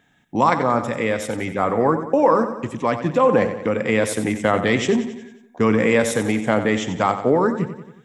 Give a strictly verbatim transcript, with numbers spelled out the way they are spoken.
log on to A S M E dot org, or if you'd like to donate, go to A S M E Foundation, go to A S M E foundation dot org,